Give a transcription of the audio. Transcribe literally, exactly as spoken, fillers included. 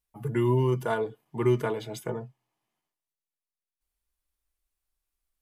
Brutal, brutal esa escena.